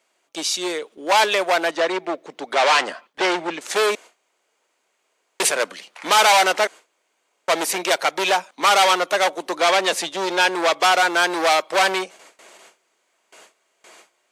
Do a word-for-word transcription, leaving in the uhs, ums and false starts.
Kishie wale wanajaribu kutugawanya, they will fail miserably. Mara wanataka kwa misingi ya kabila, mara wanataka kutugawanya sijui nani wa bara nani wa pwani.